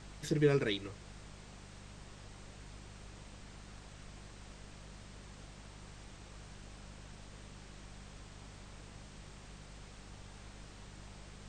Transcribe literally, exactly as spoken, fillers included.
servir al reino.